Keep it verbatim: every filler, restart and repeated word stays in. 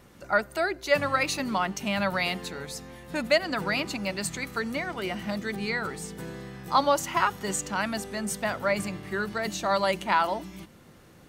are third-generation Montana ranchers who've been in the ranching industry for nearly a hundred years. Almost half this time has been spent raising purebred Charolais cattle